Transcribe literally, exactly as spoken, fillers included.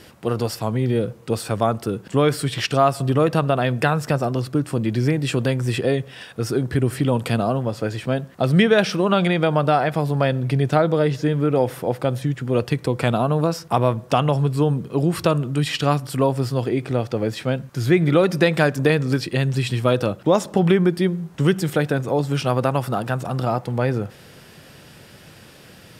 Oder du hast Familie, du hast Verwandte. Du läufst durch die Straße und die Leute haben dann ein ganz, ganz anderes Bild von dir. Die sehen dich und denken sich, ey, das ist irgendein Pädophiler und keine Ahnung, was weiß ich mein. Also mir wäre es schon unangenehm, wenn man da einfach so meinen Genitalbereich sehen würde auf, auf ganz YouTube oder TikTok, keine Ahnung was. Aber dann noch mit so einem Ruf dann durch die Straßen zu laufen, ist noch ekelhafter, weiß ich mein. Deswegen, die Leute denken halt in der Hinsicht nicht weiter. Du hast ein Problem mit ihm, du willst ihm vielleicht eins auswischen, aber dann auf eine ganz andere Art und Weise.